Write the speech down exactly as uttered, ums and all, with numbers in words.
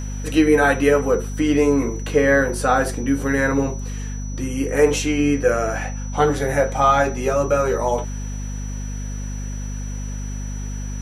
To give you an idea of what feeding and care and size can do for an animal, the Enchi, the one hundred percent het pied, the yellow belly are all